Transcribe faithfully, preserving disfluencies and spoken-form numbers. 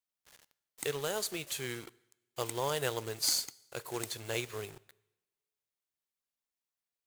It allows me to align elements according to neighboring